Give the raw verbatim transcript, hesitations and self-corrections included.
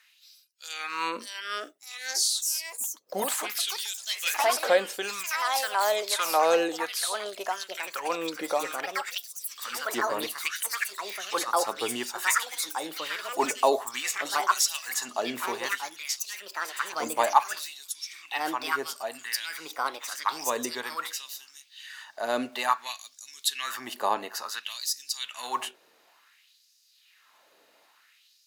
ähm, gut funktioniert. Es ist kein Film emotional jetzt gegangen, gegangen, gegangen. Kann dir gar nicht zustimmen. Und auch hat bei mir perfekt. Und auch wesentlich besser als in allen vorherigen. Und bei Up fand ich jetzt einen der langweiligeren Pixar-Filme. Ähm, der war emotional für mich gar nichts. Also da ist Inside Out